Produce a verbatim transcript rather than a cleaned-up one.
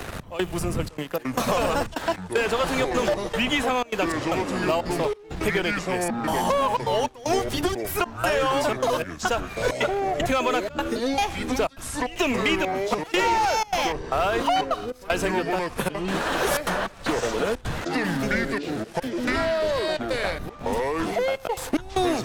어이 무슨 설정일까? 네, 저 같은 경우는 위기 상황이 닥쳐서 나와서 해결해 주겠습니다. 어, 너무 비동스럽대요. 자, 미팅 한번 할까? 자, 믿음, 믿음. 아이, 잘생겼다.